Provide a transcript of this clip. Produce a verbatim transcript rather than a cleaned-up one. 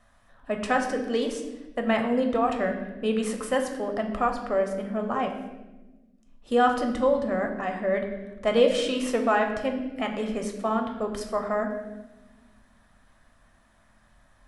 I trust at least that my only daughter may be successful and prosperous in her life. He often told her, I heard, that if she survived him and if his fond hopes for her